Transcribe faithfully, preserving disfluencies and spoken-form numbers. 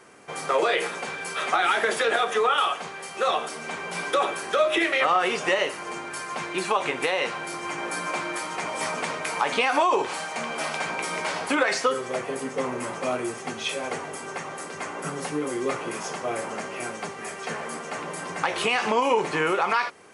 No, wait. I, I can still help you out. No. Don't, don't kill me. Oh, he's dead. He's fucking dead. I can't move. Dude, I still... It feels like every bone in my body has been shattered. I was really lucky to survive my encounter with Matt Jackson. I can't move, dude. I'm not...